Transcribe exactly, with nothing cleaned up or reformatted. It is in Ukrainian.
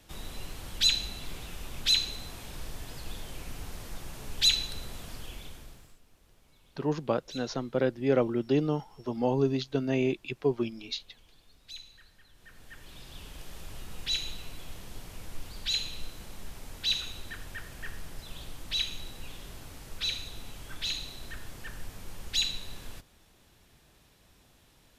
Дружба – це насамперед віра в людину, вимогливість до неї і повинність.